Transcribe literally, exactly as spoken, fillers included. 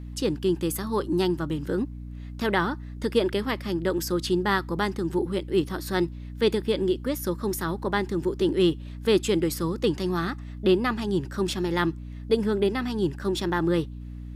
triển kinh tế xã hội nhanh và bền vững. Theo đó, thực hiện kế hoạch hành động số chín mươi ba của Ban Thường vụ huyện ủy Thọ Xuân về thực hiện nghị quyết số không sáu của Ban Thường vụ Tỉnh ủy về chuyển đổi số tỉnh Thanh Hóa đến năm hai nghìn không trăm hai mươi lăm, định hướng đến năm hai nghìn không trăm ba mươi.